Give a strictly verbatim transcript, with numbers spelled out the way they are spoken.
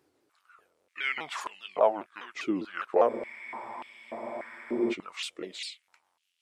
Learning from the novel to the advantage of space.